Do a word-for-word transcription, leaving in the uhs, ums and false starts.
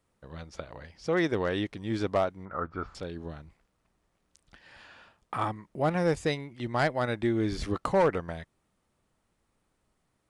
It runs that way. So either way, you can use a button or just say run. Um, one other thing you might want to do is record a Mac.